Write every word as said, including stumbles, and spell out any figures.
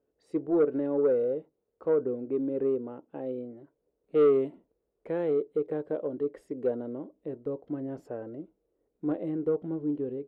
Sibuor ne oweye ka odong' gi mirima ahinya. Ee, kae e kaka ondik siganano e dhok manyasani, ma en dhok mawinjore